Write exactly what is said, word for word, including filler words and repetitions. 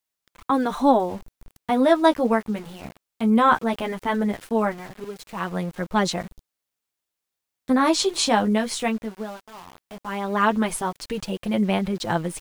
On the whole, I live like a workman here, and not like an effeminate foreigner who is traveling for pleasure. And I should show no strength of will at all if I allowed myself to be taken advantage of as